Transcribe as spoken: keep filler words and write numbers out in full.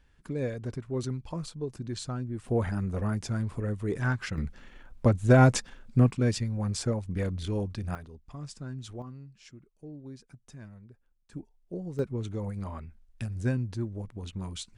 Clear that it was impossible to decide beforehand the right time for every action, but that, not letting oneself be absorbed in idle pastimes, one should always attend to all that was going on, and then do what was most